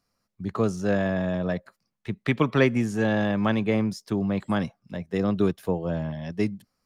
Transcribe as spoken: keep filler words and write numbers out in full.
because uh, like pe- people play these uh, money games to make money. Like they don't do it for uh, they